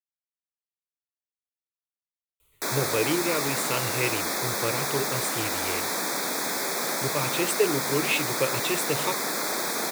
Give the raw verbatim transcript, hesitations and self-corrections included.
Năvălirea lui Sanherib, împăratul Asiriei. După aceste lucruri și după aceste fapte